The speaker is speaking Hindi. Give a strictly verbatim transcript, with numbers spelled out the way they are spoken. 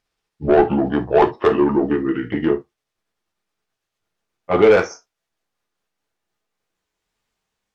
बहुत लोग हैं, बहुत फेलो लोग हैं मेरे, ठीक है। अगर ऐसा